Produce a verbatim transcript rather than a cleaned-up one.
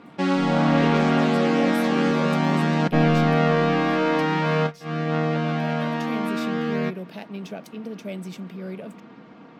Transition period or pattern interrupt into the transition period of